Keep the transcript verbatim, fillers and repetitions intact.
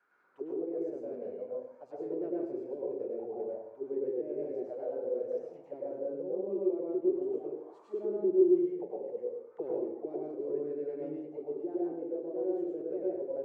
Tú eres Samaria, a seconda che si svolta del cuore, tu vedi bene scalare dove si chiama da noi il quarto giusto, sfiorando così poco. Poi, quando vorrete veramente quotidiani, lavorare sulle terre,